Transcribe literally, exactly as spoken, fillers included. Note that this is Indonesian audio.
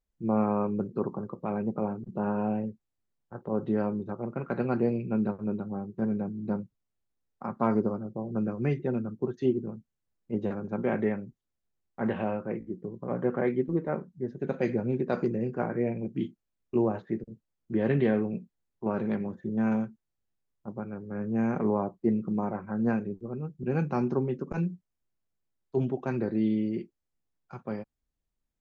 membenturkan kepalanya ke lantai, atau dia misalkan kan kadang ada yang nendang-nendang lantai, nendang-nendang apa gitu kan, atau nendang meja, nendang kursi gitu kan. Ya jangan sampai ada yang ada hal kayak gitu. Kalau ada kayak gitu kita biasa kita pegangin, kita pindahin ke area yang lebih luas gitu. Biarin dia keluarin emosinya, apa namanya, luapin kemarahannya gitu kan. Sebenarnya kan tantrum itu kan tumpukan dari apa ya?